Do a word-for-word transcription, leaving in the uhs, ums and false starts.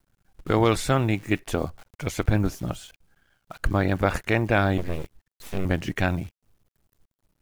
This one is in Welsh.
Fe welson ni Guto dros y penwythnos, ac mae e'n fachgen da i fe sy'n medru canu.